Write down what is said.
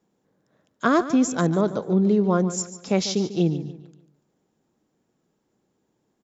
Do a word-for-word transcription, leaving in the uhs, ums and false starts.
Artists are not the only ones cashing in.